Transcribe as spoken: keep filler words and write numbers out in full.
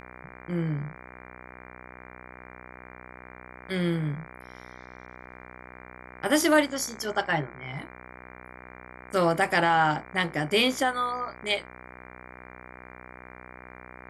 うん。うん。私割と身長高いのね。そう、だから、なんか電車のね、